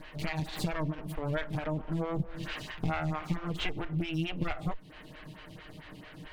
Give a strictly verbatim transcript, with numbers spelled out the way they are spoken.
cash settlement for it. I don't know uh, how much it would be, but